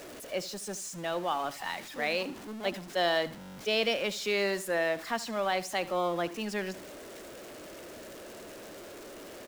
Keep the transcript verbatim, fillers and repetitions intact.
it's just a snowball effect, right? Mm-hmm. Like the data issues, the customer life cycle, like things are just